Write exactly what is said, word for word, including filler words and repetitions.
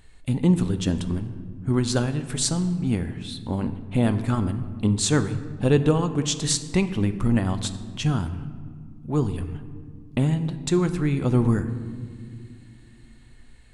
An invalid gentleman who resided for some years on Ham Common in Surrey had a dog which distinctly pronounced John, William, and two or three other words.